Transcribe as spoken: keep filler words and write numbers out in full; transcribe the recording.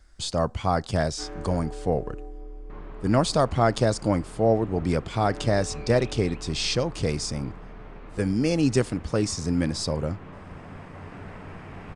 Star Podcast going forward. The North Star Podcast going forward will be a podcast dedicated to showcasing the many different places in Minnesota